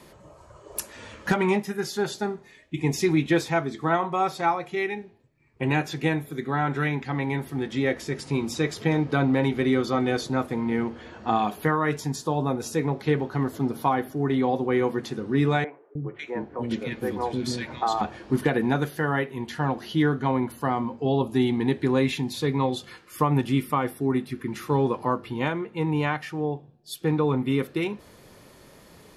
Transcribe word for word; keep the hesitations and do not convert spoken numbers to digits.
Coming into the system, you can see we just have his ground bus allocated, and that's again for the ground drain coming in from the G X sixteen six pin. Done many videos on this, nothing new. Uh, ferrites installed on the signal cable coming from the five forty all the way over to the relay, which again filters the signals. Uh, we've got another ferrite internal here going from all of the manipulation signals from the G five forty to control the R P M in the actual spindle and V F D.